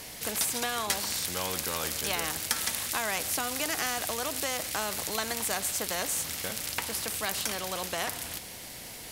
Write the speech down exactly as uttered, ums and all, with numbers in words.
You can smell. Smell the garlic ginger. Yeah. All right, so I'm gonna add a little bit of lemon zest to this. Okay. Just to freshen it a little bit.